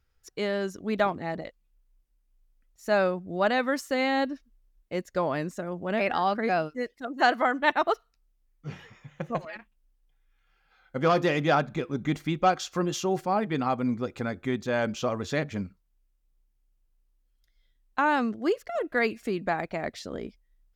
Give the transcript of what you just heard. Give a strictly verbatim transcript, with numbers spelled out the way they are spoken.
is we don't edit. So whatever said, it's going. So whatever it all goes, it comes out of our mouth. Have you had have you had good feedbacks from it so far? You've been having like kind of good um, sort of reception. Um, we've got great feedback actually